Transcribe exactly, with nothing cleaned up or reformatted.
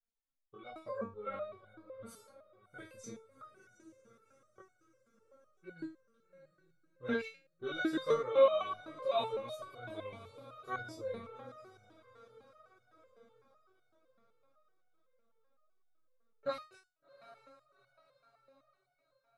كلها فرق يعني بس فرق كتير. ماشي، بيقول لك في قارة بتقع في النص، قارة الهند، قارة اسمها ايه؟ تحت.